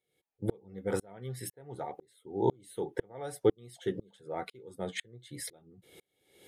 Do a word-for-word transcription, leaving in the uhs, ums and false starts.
V univerzálním systému zápisu jsou trvalé spodní střední řezáky označeny číslem.